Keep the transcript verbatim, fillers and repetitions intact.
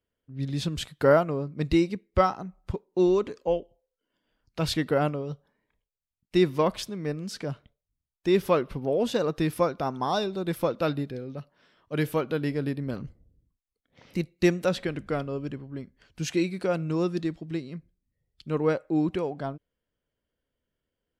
vi ligesom skal gøre noget. Men det er ikke børn på otte år, der skal gøre noget. Det er voksne mennesker. Det er folk på vores alder, det er folk, der er meget ældre, det er folk, der er lidt ældre. Og det er folk, der ligger lidt imellem. Det er dem, der skal gøre noget ved det problem. Du skal ikke gøre noget ved det problem, når du er otte år gammel.